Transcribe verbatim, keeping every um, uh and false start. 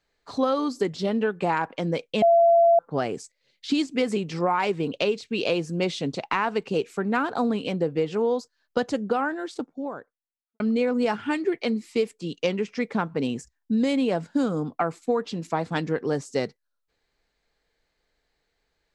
close the gender gap in the workplace. She's busy driving H B A's mission to advocate for not only individuals, but to garner support from nearly one hundred fifty industry companies, many of whom are Fortune five hundred listed.